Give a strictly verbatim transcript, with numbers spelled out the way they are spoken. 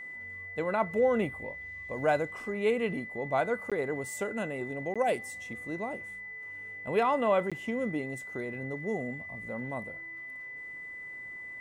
They were not born equal, but rather created equal by their Creator with certain unalienable rights, chiefly life. And we all know every human being is created in the womb of their mother.